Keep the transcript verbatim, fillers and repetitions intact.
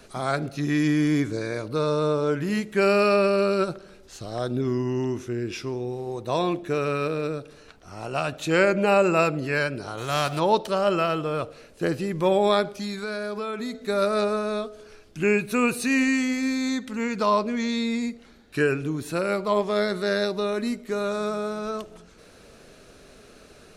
Un petit verre de liqueur, ça nous fait chaud dans le cœur. À la tienne, à la mienne, à la nôtre, à la leur. C'est si bon un petit verre de liqueur. Plus de soucis, plus d'ennui. Quelle douceur dans vingt verres de liqueur.